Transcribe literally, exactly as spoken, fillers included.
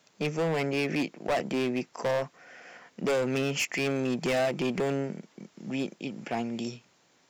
even when they read what they call the mainstream media they don't read IT blindly